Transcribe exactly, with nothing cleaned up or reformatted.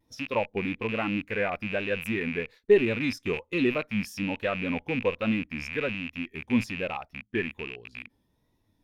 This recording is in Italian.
Troppo dei programmi creati dalle aziende per il rischio elevatissimo che abbiano comportamenti sgraditi e considerati pericolosi.